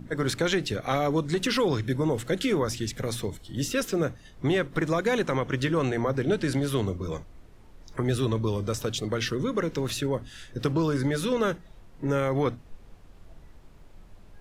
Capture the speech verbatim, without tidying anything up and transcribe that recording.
Я говорю, скажите, а вот для тяжелых бегунов какие у вас есть кроссовки? Естественно, мне предлагали там определенные модели, но это из Мизуно было. У Мизуно было достаточно большой выбор этого всего. Это было из Мизуно, вот.